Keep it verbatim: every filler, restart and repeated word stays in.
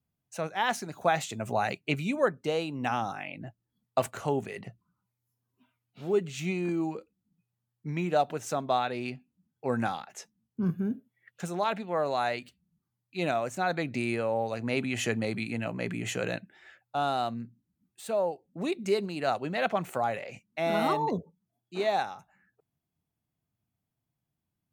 So I was asking the question of like, if you were day nine of COVID, would you meet up with somebody or not? Mm-hmm. Because a lot of people are like, you know, it's not a big deal. Like maybe you should, maybe, you know, maybe you shouldn't. Um, so we did meet up. We met up on Friday and oh. yeah.